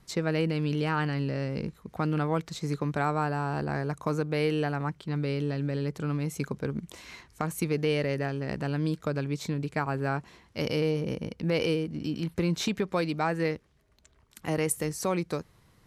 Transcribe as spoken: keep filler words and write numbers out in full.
diceva lei da emiliana, il, quando una volta ci si comprava la, la, la cosa bella, la macchina bella, il bel elettrodomestico per farsi vedere dal, dall'amico, dal vicino di casa, e, e, beh, e il principio poi di base resta il solito.